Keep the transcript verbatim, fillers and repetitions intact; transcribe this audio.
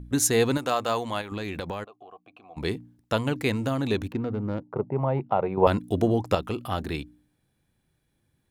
ഒരു സേവനദാതാവുമായുള്ള ഇടപാട് ഉറപ്പിക്കും മുമ്പേ തങ്ങൾക്ക് എന്താണ് ലഭിക്കുന്നതെന്ന് കൃത്യമായി അറിയുവാൻ ഉപഭോക്താക്കൾ ആഗ്രഹിക്കുന്നു.